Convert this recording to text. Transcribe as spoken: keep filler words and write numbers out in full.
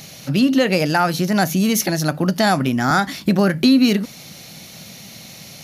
வீட்டில் இருக்க எல்லா விஷயத்தையும் நான் சீரியஸ் கனெக்ஷனில் கொடுத்தேன் அப்படின்னா இப்போ ஒரு டிவி இருக்கு